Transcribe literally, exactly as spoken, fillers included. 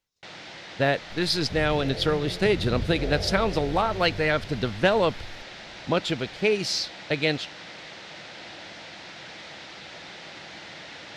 that this is now in its early stage. And I'm thinking that sounds a lot like they have to develop much of a case against